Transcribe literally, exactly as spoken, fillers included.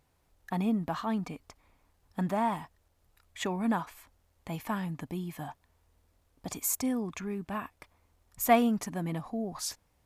an inn behind it, and there, sure enough, they found the beaver. But it still drew back, saying to them in a hoarse,